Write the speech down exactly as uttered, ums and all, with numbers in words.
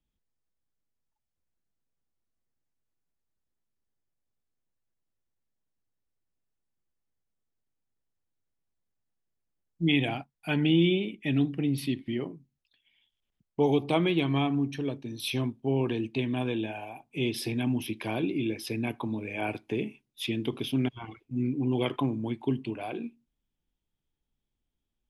Mira, a mí en un principio Bogotá me llamaba mucho la atención por el tema de la escena musical y la escena como de arte. Siento que es una- un, un lugar como muy cultural.